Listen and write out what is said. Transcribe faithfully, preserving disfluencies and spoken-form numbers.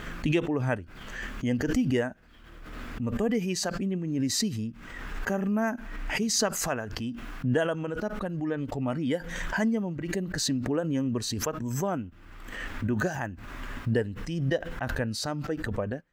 tiga puluh hari. Yang ketiga, metode hisab ini menyelisihi karena hisab falaki dalam menetapkan bulan Qamariyah hanya memberikan kesimpulan yang bersifat dzan, dugaan, dan tidak akan sampai kepada